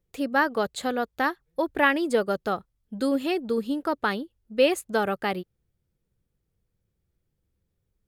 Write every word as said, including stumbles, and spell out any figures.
ଥିବା ଗଛଲତା ଓ ପ୍ରାଣୀଜଗତ, ଦୁହେଁ ଦୁହିଁଙ୍କ ପାଇଁ ବେଶ୍ ଦରକାରୀ ।